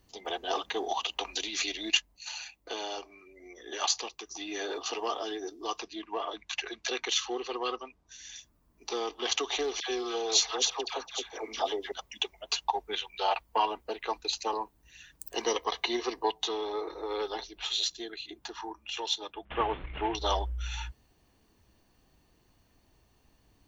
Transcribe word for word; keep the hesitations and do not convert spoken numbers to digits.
Ik ben elke ochtend om drie, vier uur um, ja, starten die, uh, verwar- laten die hun trekkers voorverwarmen. Daar blijft ook heel veel uh, zwaarstof uit. En ik denk dat nu de moment gekomen is om daar paal en perk aan te stellen. En daar een parkeerverbod uh, uh, langs die bussensystemen in te voeren, zoals ze dat ook trouwens in Roosdaal